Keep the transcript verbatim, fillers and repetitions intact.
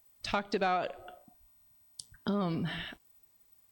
talked about um,